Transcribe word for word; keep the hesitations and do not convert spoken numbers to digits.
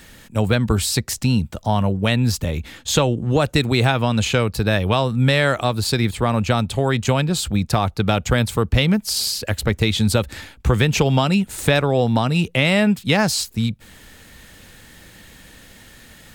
November sixteenth on a Wednesday. So what did we have on the show today? Well, Mayor of the City of Toronto, John Tory, joined us. We talked about transfer payments, expectations of provincial money, federal money, and yes, the